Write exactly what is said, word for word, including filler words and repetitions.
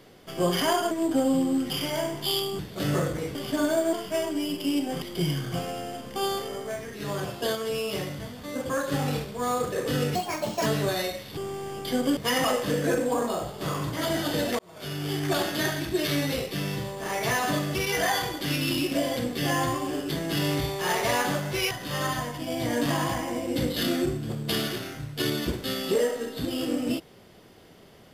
Well, heaven goes catch a perfect sun, friendly keep us down. A record deal on Sony, and the first one he wrote that really did anyway. Till the and it's a good warm-up song. It's a good warm-up. Come just between me. I got a feeling deep inside. I got a feeling I can't hide. It's you. Just between me.